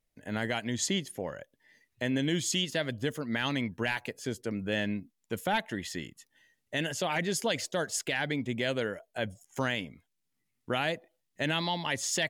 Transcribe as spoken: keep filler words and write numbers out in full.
and I got new seats for it. And the new seats have a different mounting bracket system than the factory seats. And so I just like start scabbing together a frame, right? And I'm on my second